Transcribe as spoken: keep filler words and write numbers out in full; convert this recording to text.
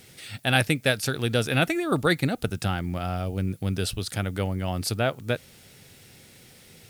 And I think that certainly does. And I think they were breaking up at the time uh, when when this was kind of going on. So that that